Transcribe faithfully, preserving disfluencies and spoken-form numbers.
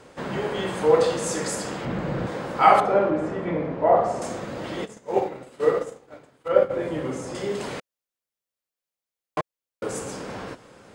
U B forty sixty. After receiving the box, please open it first, and the first thing you will see